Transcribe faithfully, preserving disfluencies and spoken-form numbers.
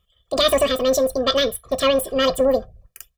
The gas also has mentions in Badlands, the Terrence Malick's movie.